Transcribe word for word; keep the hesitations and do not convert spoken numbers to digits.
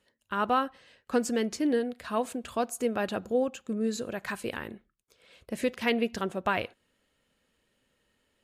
Aber Konsumentinnen kaufen trotzdem weiter Brot, Gemüse oder Kaffee ein. Da führt kein Weg dran vorbei.